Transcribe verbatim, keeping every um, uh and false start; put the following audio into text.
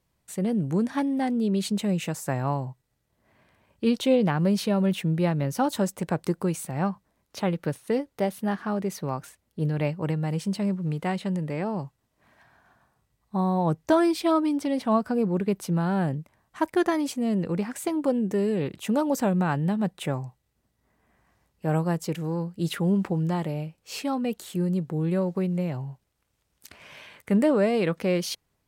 는 문한나님이 신청해 주셨어요. 일주일 남은 시험을 준비하면서 저스트팝 듣고 있어요. 찰리 푸스, That's Not How This Works. 이 노래 오랜만에 신청해 봅니다 하셨는데요. 어, 어떤 시험인지는 정확하게 모르겠지만 학교 다니시는 우리 학생분들 중간고사 얼마 안 남았죠. 여러 가지로 이 좋은 봄날에 시험의 기운이 몰려오고 있네요. 근데 왜 이렇게 시,